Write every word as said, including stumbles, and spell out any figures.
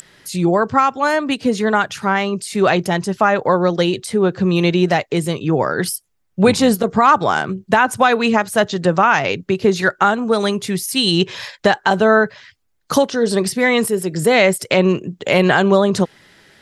it's your problem because you're not trying to identify or relate to a community that isn't yours, which mm-hmm. is the problem. That's why we have such a divide, because you're unwilling to see that other cultures and experiences exist and and unwilling to